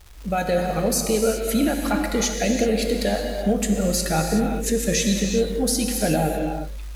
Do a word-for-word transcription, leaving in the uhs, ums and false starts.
war der Herausgeber vieler praktisch eingerichteter Notenausgaben für verschiedene Musikverlage.